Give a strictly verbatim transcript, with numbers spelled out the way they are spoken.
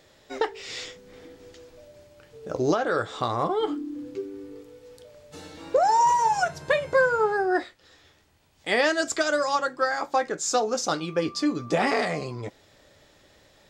A letter, huh? Woo! It's paper! And it's got her autograph. I could sell this on eBay too. Dang!